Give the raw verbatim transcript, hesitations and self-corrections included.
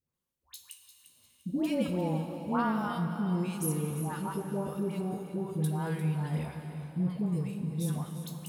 Gịnị bụ nwaha nkume e sere na akwụkwọ ego otu narị naịra nkume Zuma?